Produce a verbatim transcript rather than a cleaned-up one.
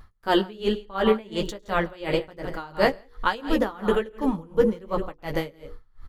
கல்வியில் பாலின ஏற்றத்தாழ்வை அடைப்பதற்காக ஐம்பது ஆண்டுகளுக்கும் முன்பு நிறுவப்பட்டது.